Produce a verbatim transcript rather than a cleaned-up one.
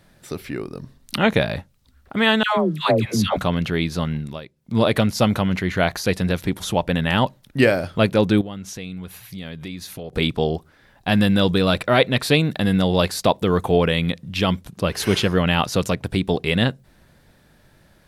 It's a few of them. Okay. I mean, I know like in some commentaries on like like on some commentary tracks, they tend to have people swap in and out. Yeah. Like they'll do one scene with, you know, these four people, and then they'll be like, all right, next scene, and then they'll like stop the recording, jump, like switch everyone out, so it's like the people in it.